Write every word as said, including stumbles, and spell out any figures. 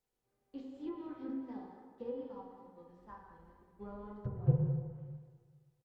If Theodore himself gave up on the sapling that would grow into the